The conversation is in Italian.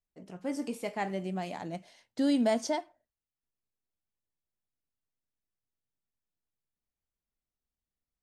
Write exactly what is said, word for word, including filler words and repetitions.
dentro. Penso che sia carne di maiale. Tu invece?